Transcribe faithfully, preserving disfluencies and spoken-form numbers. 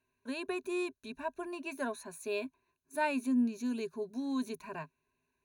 ओरैबायदि बिफाफोरनि गेजेराव सासे, जाय जोंनि जोलैखौ बुजिथारा।